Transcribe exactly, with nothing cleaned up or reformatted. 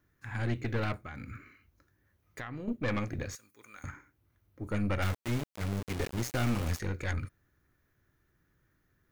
Hari kedelapan. Kamu memang tidak sempurna. Bukan berarti kamu tidak bisa menghasilkan